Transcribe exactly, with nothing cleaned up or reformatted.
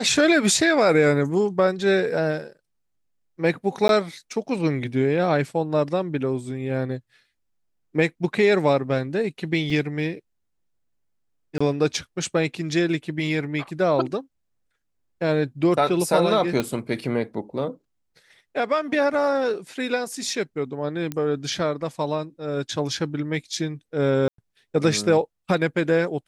Şöyle bir şey var yani bu bence e, MacBook'lar çok uzun gidiyor ya iPhone'lardan bile uzun yani. MacBook Air var bende iki bin yirmi yılında çıkmış, ben ikinci el iki bin yirmi ikide aldım. Yani dört Sen, yılı sen ne falan geç. yapıyorsun peki MacBook'la? Ya ben bir ara freelance iş yapıyordum, hani böyle dışarıda falan e, çalışabilmek için, e, ya da işte Hmm. o kanepede